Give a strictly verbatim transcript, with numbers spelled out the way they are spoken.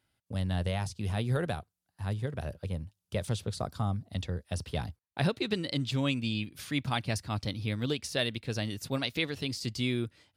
when uh, they ask you how you heard about how you heard about it. Again, get fresh books dot com, enter S P I. I hope you've been enjoying the free podcast content here. I'm really excited because I, it's one of my favorite things to do.